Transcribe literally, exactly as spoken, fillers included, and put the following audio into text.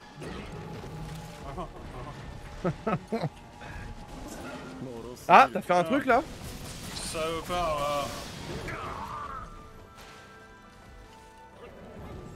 Ah, t'as fait un truc là? Ça veut pas,